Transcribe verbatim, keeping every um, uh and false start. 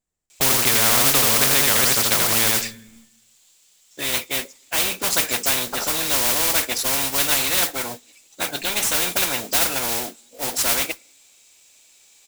porque me daban dolores de cabeza realmente. Sí, es que hay cosas que, están, que son innovadoras, que son buenas ideas, pero la cuestión es saber implementarlas o, o saber que